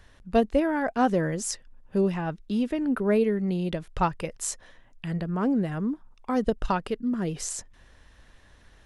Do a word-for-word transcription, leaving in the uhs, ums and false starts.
But there are others who have even greater need of pockets, and among them are the pocket mice.